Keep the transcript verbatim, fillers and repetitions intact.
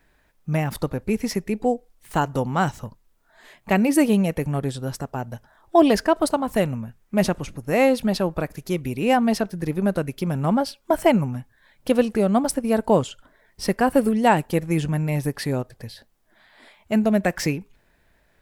Με αυτοπεποίθηση τύπου «θα το μάθω». Κανείς δεν γεννιέται γνωρίζοντας τα πάντα. Όλες κάπως τα μαθαίνουμε. Μέσα από σπουδές, μέσα από πρακτική εμπειρία, μέσα από την τριβή με το αντικείμενό μας, μαθαίνουμε. Και βελτιωνόμαστε διαρκώς. Σε κάθε δουλειά κερδίζουμε νέες δεξιότητες. Εν τω μεταξύ,